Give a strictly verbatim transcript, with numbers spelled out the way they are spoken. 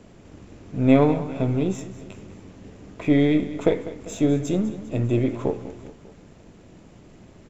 Neil Humphreys, Kwek Siew Jin and David Kwo